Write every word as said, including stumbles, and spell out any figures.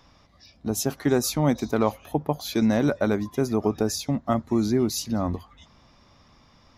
La circulation était alors proportionnelle à la vitesse de rotation imposée au cylindre.